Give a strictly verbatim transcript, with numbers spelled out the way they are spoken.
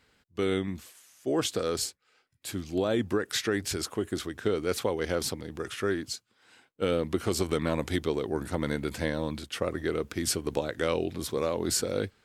boom forced us to lay brick streets as quick as we could. That's why we have so many brick streets, uh, because of the amount of people that were coming into town to try to get a piece of the black gold, is what I always say.